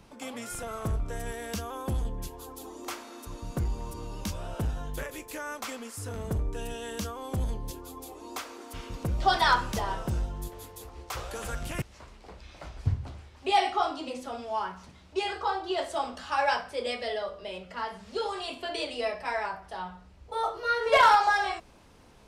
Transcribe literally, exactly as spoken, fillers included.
Give me something, oh. Baby, come give me something, oh. Turn off that. Cause I can't. Baby, come give me some what? Baby, come give some character development. Cause you need to build your character. But mommy. Yeah, mommy.